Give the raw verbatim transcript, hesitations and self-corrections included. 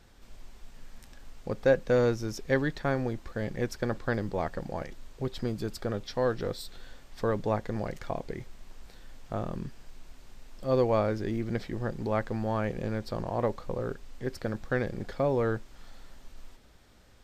What that does is every time we print, it's going to print in black and white, which means it's going to charge us for a black and white copy. Um, otherwise, even if you print in black and white and it's on auto color, it's going to print it in color